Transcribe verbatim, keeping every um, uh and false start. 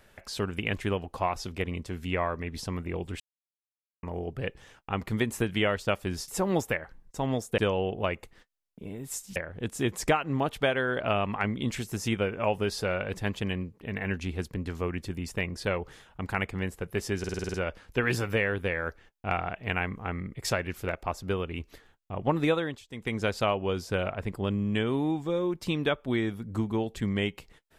sort of the entry-level costs of getting into V R, maybe some of the older stuff a little bit. I'm convinced that V R stuff is it's almost there. It's almost still like it's there. It's it's gotten much better. Um, I'm interested to see that all this uh, attention and, and energy has been devoted to these things. So I'm kind of convinced that this is, is a there is a there there, uh, and I'm I'm excited for that possibility. Uh, one of the other interesting things I saw was uh, I think Lenovo teamed up with Google to make